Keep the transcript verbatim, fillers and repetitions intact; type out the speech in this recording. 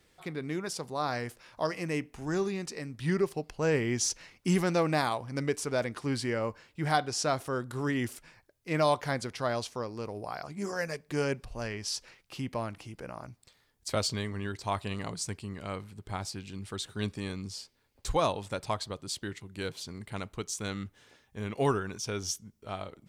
into newness of life are in a brilliant and beautiful place, even though now, in the midst of that inclusio, you had to suffer grief in all kinds of trials for a little while. You are in a good place. Keep on keeping on. It's fascinating. When you were talking, I was thinking of the passage in First Corinthians twelve that talks about the spiritual gifts and kind of puts them in an order. And it says, uh,